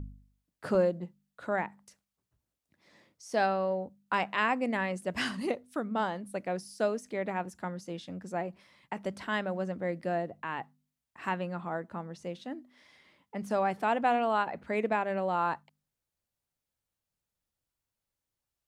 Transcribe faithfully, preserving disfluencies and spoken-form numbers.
could correct. So I agonized about it for months. Like I was so scared to have this conversation because I, at the time, I wasn't very good at having a hard conversation. And so I thought about it a lot. I prayed about it a lot.